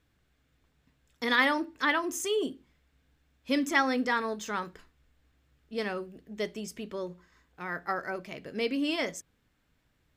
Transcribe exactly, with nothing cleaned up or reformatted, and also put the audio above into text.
And I don't, I don't see him telling Donald Trump, you know, that these people are, are okay. But maybe he is.